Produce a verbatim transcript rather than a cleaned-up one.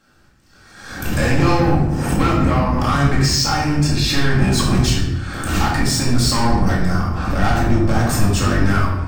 Hey yo, what up y'all? I'm excited to share this with you. I can sing a song right now. Like I can do backflips right now.